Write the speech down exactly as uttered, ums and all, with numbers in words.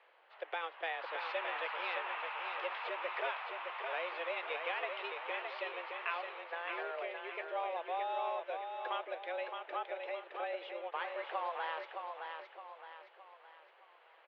The bounce pass of Simmons again. Gets to the cup. Lays it in. You got to keep Ben Simmons out nine early. You can roll up all the complicated, complicated plays you want. Might recall last call, last call, last call.